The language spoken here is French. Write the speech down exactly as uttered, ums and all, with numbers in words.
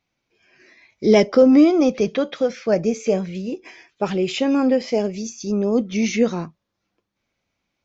La commune était autrefois desservie par les chemins de fer vicinaux du Jura.